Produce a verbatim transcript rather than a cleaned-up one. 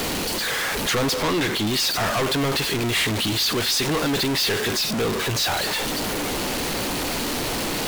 Transponder keys are automotive ignition keys with signal-emitting circuits built inside.